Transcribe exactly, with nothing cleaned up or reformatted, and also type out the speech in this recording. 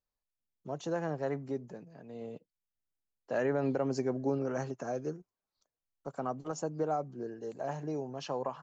الماتش ده كان غريب جدا يعني. تقريبا بيراميدز جاب جون والاهلي تعادل، فكان عبد الله سعيد بيلعب لل- للاهلي ومشى وراح